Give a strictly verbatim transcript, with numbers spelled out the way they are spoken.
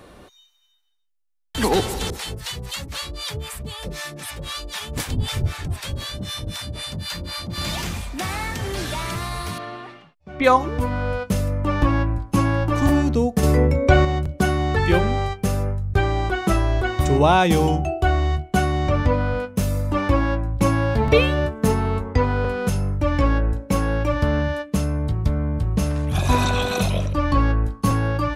뿅 구독 뿅 좋아요